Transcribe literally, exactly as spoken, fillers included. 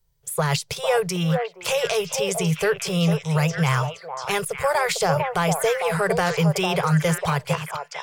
slash P O D K A T Z thirteen right now and support our show by saying you heard about Indeed on this podcast.